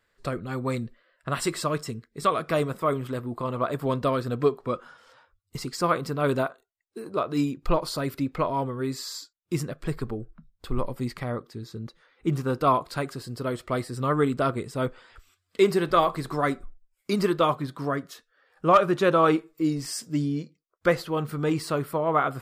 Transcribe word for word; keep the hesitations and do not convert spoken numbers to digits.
don't know when. And that's exciting. It's not like Game of Thrones level, kind of like everyone dies in a book, but it's exciting to know that like the plot safety, plot armour is, isn't applicable to a lot of these characters. And Into the Dark takes us into those places, and I really dug it. So Into the Dark is great. Into the Dark is great. Light of the Jedi is the best one for me so far out of the